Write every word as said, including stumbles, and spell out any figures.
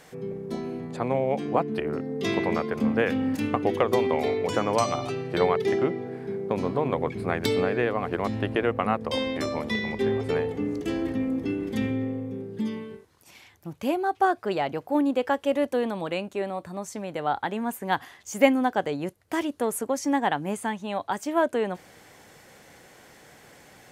茶の輪っていうことになってるので、まあ、ここからどんどんお茶の輪が広がっていく、どんどんどんどんこうつないでつないで輪が広がっていければなというふうに思っていますね。テーマパークや旅行に出かけるというのも連休の楽しみではありますが、自然の中でゆったりと過ごしながら名産品を味わうというの